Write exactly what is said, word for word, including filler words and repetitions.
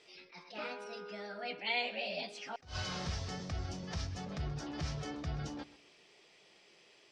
I've got to go away, baby, it's cold.